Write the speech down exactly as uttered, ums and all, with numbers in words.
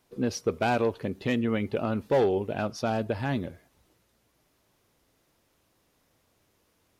witnessed the battle continuing to unfold outside the hangar.